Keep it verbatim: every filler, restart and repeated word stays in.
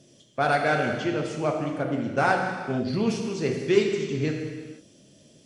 para garantir a sua aplicabilidade com justos efeitos de